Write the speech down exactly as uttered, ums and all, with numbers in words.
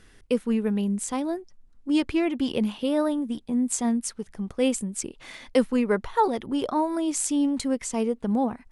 If we remain silent, we appear to be inhaling the incense with complacency. If we repel it, we only seem to excite it the more.